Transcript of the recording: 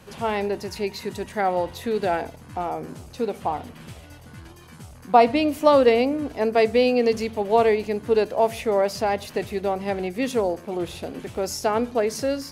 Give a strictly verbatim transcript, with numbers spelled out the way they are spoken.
time that it takes you to travel to the, um, to the farm. By being floating and by being in the deeper water, you can put it offshore such that you don't have any visual pollution, because some places